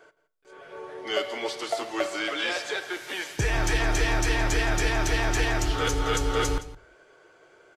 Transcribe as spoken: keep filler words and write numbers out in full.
Я думал, что все будет заебись. Блять, это пиздец.